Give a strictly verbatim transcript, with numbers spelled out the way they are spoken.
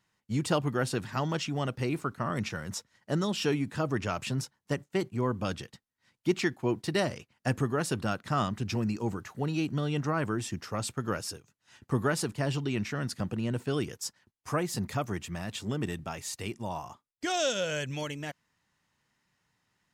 You tell Progressive how much you want to pay for car insurance, and they'll show you coverage options that fit your budget. Get your quote today at Progressive dot com to join the over twenty-eight million drivers who trust Progressive. Progressive Casualty Insurance Company and Affiliates. Price and coverage match limited by state law. Good morning, Matt.